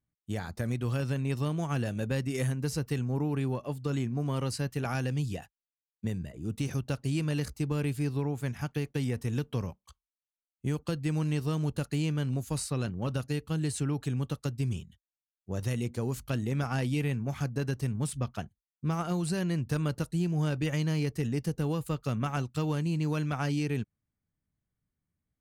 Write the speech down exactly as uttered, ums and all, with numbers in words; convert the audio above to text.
يعتمد هذا النظام على مبادئ هندسة المرور وأفضل الممارسات العالمية، مما يتيح تقييم الاختبار في ظروف حقيقية للطرق. يقدم النظام تقييما مفصلا ودقيقا لسلوك المتقدمين، وذلك وفقا لمعايير محددة مسبقا، مع أوزان تم تقييمها بعناية لتتوافق مع القوانين والمعايير